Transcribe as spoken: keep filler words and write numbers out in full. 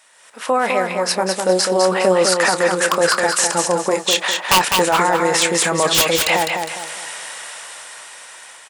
Beforehand was one of those low hills covered with close-cut stubble which, after the harvest, resembled shaved head.